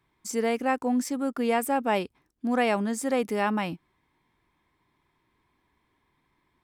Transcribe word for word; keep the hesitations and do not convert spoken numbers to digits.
जिरायग्रा गंसेबो गैया जाबाय मुरायावनो जिरायदो आमाय.